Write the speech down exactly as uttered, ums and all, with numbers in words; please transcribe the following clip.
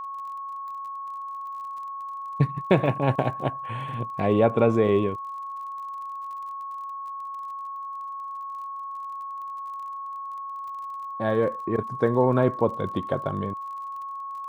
Ahí atrás de ellos. Ah, yo, yo te tengo una hipotética también.